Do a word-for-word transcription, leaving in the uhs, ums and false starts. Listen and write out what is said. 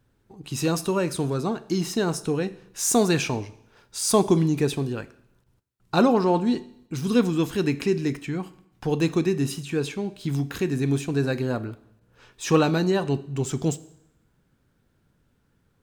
qui s'est instauré avec son voisin et il s'est instauré sans échange, sans communication directe. Alors aujourd'hui, je voudrais vous offrir des clés de lecture pour décoder des situations qui vous créent des émotions désagréables, sur la manière dont, dont se construit